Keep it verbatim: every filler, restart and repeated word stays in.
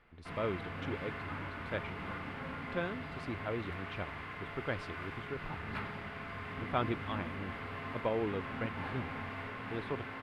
and disposed of two eggs in succession, turned to see how his young child was progressing with his repast, and found him eyeing a bowl of bread and milk with a sort of